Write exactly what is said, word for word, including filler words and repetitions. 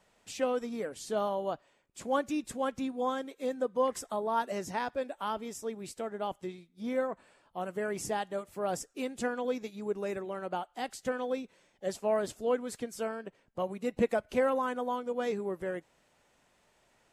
show of the year. So uh, twenty twenty-one in the books. A lot has happened. Obviously, we started off the year on a very sad note for us internally that you would later learn about externally as far as Floyd was concerned. But we did pick up Caroline along the way, who were very